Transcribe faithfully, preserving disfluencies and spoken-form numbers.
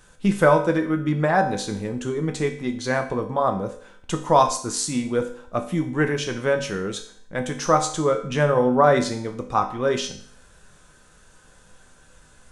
He felt that it would be madness in him to imitate the example of Monmouth, to cross the sea with a few British adventurers, and to trust to a general rising of the population.